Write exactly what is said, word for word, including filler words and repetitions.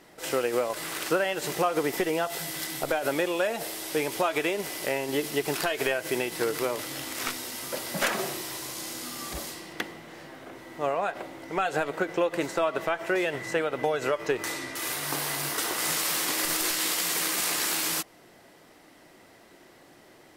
really well. So that Anderson plug will be fitting up about the middle there. We can plug it in and you, you can take it out if you need to as well. Alright, we might as well have a quick look inside the factory and see what the boys are up to.